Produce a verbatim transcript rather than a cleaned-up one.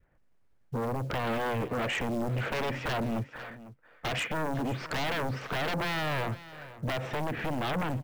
Pô, cara, eu achei muito diferenciado, mano. Acho que os caras, os caras da, da semifinal, mano,